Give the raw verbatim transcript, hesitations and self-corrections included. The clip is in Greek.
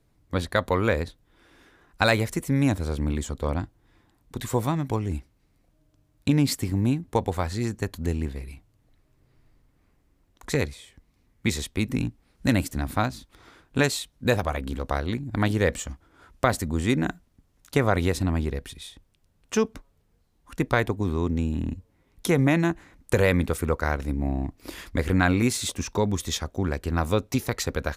Βασικά πολλές, αλλά για αυτή τη μία θα σας μιλήσω τώρα, που τη φοβάμαι πολύ. Είναι η στιγμή που αποφασίζετε το delivery. Ξέρεις, είσαι σπίτι, δεν έχεις τι να φας, λες δεν θα παραγγείλω πάλι, θα μαγειρέψω. Πας στην κουζίνα και βαριέσαι να μαγειρέψεις. Τσουπ, χτυπάει το κουδούνι και εμένα τρέμει το φιλοκάρδι μου. Μέχρι να λύσεις τους κόμπους στη σακούλα και να δω τι θα ξεπεταχτεί